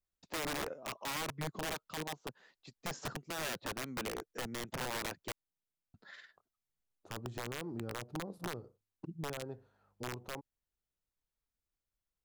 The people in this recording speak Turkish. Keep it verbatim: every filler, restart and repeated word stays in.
işte böyle ağır büyük olarak kalması ciddi sıkıntılar yaratıyor değil mi böyle e, mental olarak? Tabii canım, yaratmaz mı? Yani ortam